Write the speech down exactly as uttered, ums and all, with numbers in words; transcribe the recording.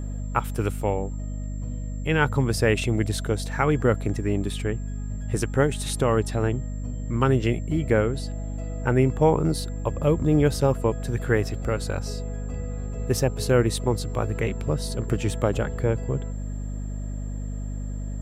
after the fall. In our conversation, we discussed how he broke into the industry, his approach to storytelling, managing egos, and the importance of opening yourself up to the creative process. This episode is sponsored by The Gate Plus and produced by Jack Kirkwood.